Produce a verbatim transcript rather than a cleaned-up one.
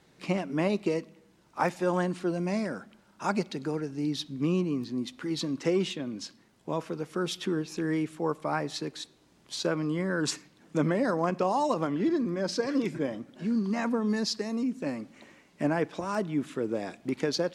Can't make it, I fill in for the mayor. I'll get to go to these meetings and these presentations. Well, for the first two or three, four, five, six, seven years, the mayor went to all of them. You didn't miss anything. You never missed anything. And I applaud you for that, because that's